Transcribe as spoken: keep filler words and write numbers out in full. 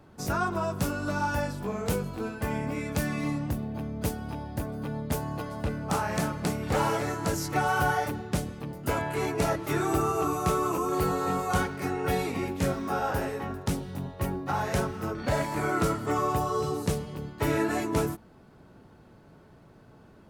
Some of the lies worth believing. I am the eye in the sky, looking at you. I can read your mind. I am the maker of rules, dealing with